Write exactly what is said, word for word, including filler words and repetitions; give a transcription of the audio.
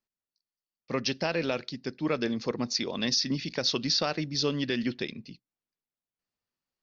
Progettare l'architettura dell'informazione significa soddisfare i bisogni degli utenti.